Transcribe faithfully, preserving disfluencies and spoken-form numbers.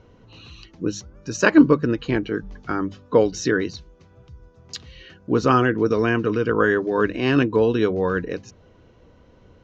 was the second book in the Cantor um, Gold series. Was honored with a Lambda Literary Award and a Goldie Award at